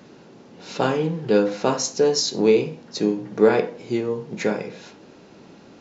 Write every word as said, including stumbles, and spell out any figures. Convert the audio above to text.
Find The fastest Way to Bright Hill Drive